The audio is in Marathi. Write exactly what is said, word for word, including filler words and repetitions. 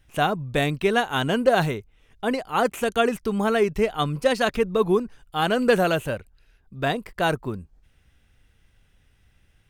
चा बँकेला आनंद आहे आणि आज सकाळीच तुम्हाला इथे आमच्या शाखेत बघून आनंद झाला, सर. बँक कारकून